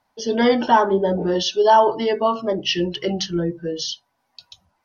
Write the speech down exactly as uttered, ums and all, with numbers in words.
To known family members without the above-mentioned interlopers.